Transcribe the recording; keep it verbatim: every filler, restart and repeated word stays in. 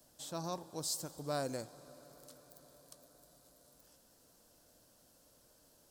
الشهر واستقباله.